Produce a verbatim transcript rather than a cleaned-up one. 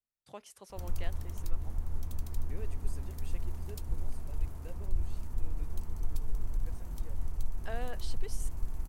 trois qui se transforme en quatre et c'est marrant. Et ouais, du coup, ça veut dire que chaque épisode commence avec d'abord le chiffre, le nombre de personnes qu'il y a. Euh, je sais plus si